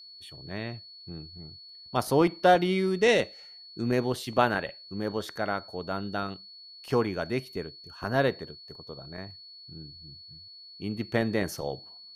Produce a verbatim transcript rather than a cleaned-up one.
でしょうね。うんうん。まあそういった理由で、梅干し離れ、梅干しからこうだんだん距離ができてるっていう、離れてるってことだね。うんうんうん。Independence of